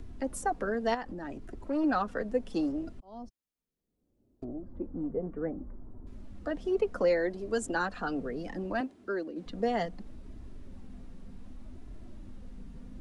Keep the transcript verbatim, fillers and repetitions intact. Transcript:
At supper that night, the queen offered the king all things to eat and drink, but he declared he was not hungry and went early to bed.